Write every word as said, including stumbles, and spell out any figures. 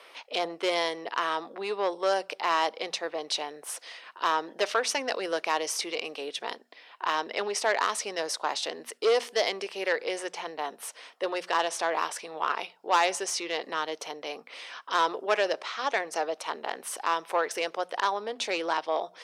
And then um, we will look at interventions. Um, the first thing that we look at is student engagement. Um, and we start asking those questions. If the indicator is attendance, then we've got to start asking why. Why is the student not attending? Um, what are the patterns of attendance? Um, for example, at the elementary level,